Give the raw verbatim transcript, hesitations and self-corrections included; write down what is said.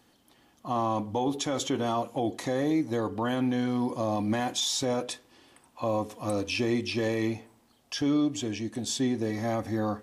Uh, both tested out okay. They're a brand new uh, match set of uh, J J tubes. As you can see, they have here